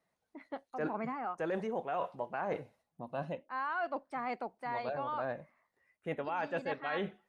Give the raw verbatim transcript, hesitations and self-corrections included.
เอาจะบอกไม่ได้หรอจะเล่มที่หกแล้วบอกได้บอกได้อ้าวตกใจตกใจบอกได้ก็บอกได้เพียงแต่ว่าจะเสร็จไหม